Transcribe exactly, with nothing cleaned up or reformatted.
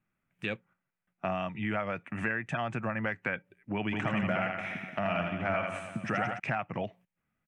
Yep. Um, you have a very talented running back that will be coming back. Uh, you have draft capital